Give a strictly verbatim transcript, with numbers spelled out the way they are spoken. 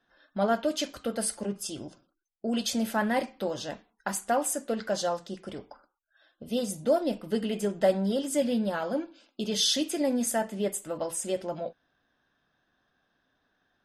Молоточек кто-то скрутил. Уличный фонарь тоже. Остался только жалкий крюк. Весь домик выглядел до нельзя линялым и решительно не соответствовал светлому